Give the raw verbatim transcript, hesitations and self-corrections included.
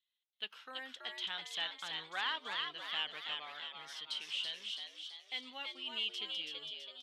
the current, the current attempts, attempts at unraveling the fabric of our institution, and what we need to do